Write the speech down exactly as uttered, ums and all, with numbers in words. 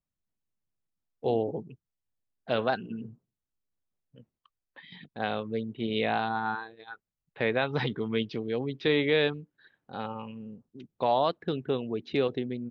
Ồ, ở bạn à, mình thì à, thời gian rảnh của mình chủ yếu mình chơi game. À, có thường thường buổi chiều thì mình